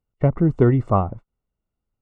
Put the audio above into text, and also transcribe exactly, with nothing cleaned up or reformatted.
Chapter thirty-five.